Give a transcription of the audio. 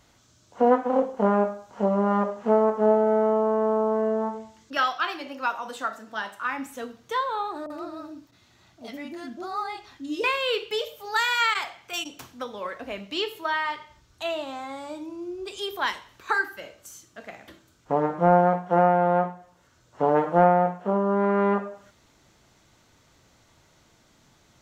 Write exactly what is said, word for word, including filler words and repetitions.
Y'all, I didn't even think about all the sharps and flats. I'm so dumb. Every good boy, yay, B flat. Thank the Lord. Okay, B flat and E flat. Perfect. Okay.